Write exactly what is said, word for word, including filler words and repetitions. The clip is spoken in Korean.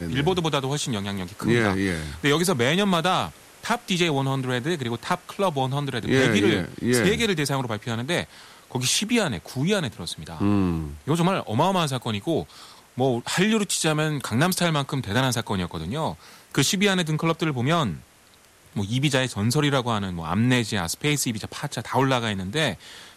빌보드보다도 훨씬 영향력이 큽니다. 예, 예. 근데 여기서 매년마다 탑 디제이 백 그리고 탑 클럽 백 백 위를 예, 예. 세 개를 대상으로 발표하는데 거기 십 위 안에 구 위 안에 들었습니다. 음. 이거 정말 어마어마한 사건이고 뭐 한류로 치자면 강남스타일만큼 대단한 사건이었거든요. 그 십 위 안에 든 클럽들을 보면 뭐 이비자의 전설이라고 하는 뭐 암네지아, 스페이스 이비자, 파차 다 올라가 있는데